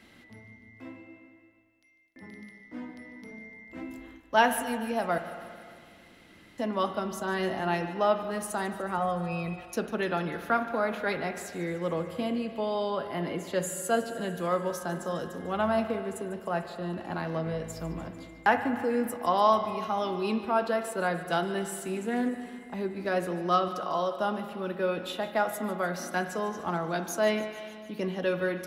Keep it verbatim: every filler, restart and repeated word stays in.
Lastly, we have our and welcome sign, and I love this sign for Halloween to put it on your front porch right next to your little candy bowl, and it's just such an adorable stencil. It's one of my favorites in the collection and I love it so much. That concludes all the Halloween projects that I've done this season. I hope you guys loved all of them. If you want to go check out some of our stencils on our website, you can head over to